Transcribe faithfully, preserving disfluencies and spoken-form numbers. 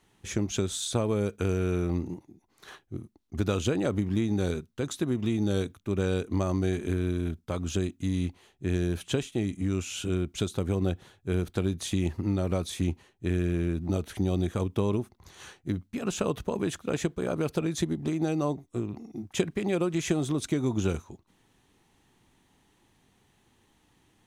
się przez całe y, wydarzenia biblijne, teksty biblijne, które mamy y, także i y, wcześniej już y, przedstawione y, w tradycji narracji y, natchnionych autorów. Y, pierwsza odpowiedź, która się pojawia w tradycji biblijnej, no, y, cierpienie rodzi się z ludzkiego grzechu.